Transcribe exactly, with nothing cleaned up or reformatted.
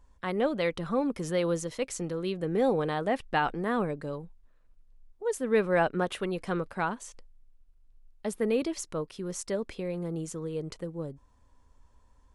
I know they're to home 'cause they was a-fixin' to leave the mill when I left 'bout an hour ago. Was the river up much when you come across?" As the native spoke, he was still peering uneasily into the wood.